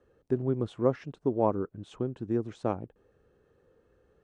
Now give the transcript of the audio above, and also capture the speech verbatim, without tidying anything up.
Then we must rush into the water and swim to the other side.